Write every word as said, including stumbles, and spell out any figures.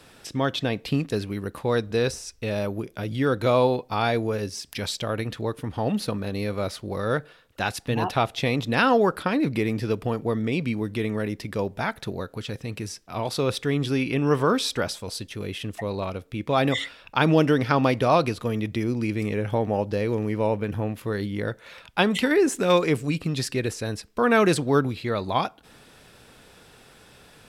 It's March nineteenth as we record this. Uh, we, a year ago, I was just starting to work from home. So many of us were. That's been yep. a tough change. Now we're kind of getting to the point where maybe we're getting ready to go back to work, which I think is also a strangely in reverse stressful situation for a lot of people. I know I'm wondering how my dog is going to do leaving it at home all day when we've all been home for a year. I'm curious, though, if we can just get a sense. Burnout is a word we hear a lot.